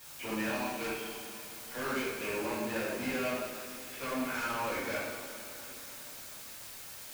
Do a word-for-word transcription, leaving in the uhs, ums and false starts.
from the office heard it, they loved the idea, somehow it got